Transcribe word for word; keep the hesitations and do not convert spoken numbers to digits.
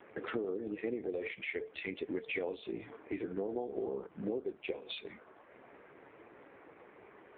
occur in any relationship tainted with jealousy, either normal or morbid jealousy.